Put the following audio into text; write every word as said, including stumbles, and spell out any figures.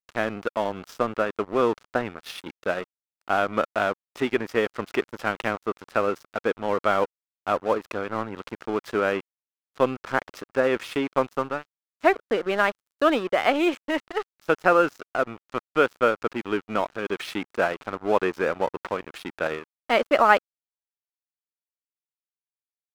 weekend on Sunday, the world-famous Sheep Day. Um, uh, Tegan is here from Skipton Town Council to tell us a bit more about uh, what is going on. Are you looking forward to a fun-packed day of sheep on Sunday? Hopefully it'll be a nice sunny day. So tell us, um, for, first for, for people who've not heard of Sheep Day, kind of what is it and what the point of Sheep Day is? Uh, it's a bit like